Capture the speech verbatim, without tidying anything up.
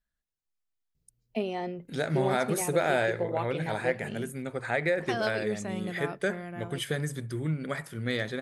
and لا، ما he هو wants me to بص have a cake بقى، before هقول walking لك على out with حاجة، احنا me. لازم ناخد حاجة I love what تبقى you're saying يعني about حتة ما يكونش paradise. فيها نسبة دهون واحد في المية، عشان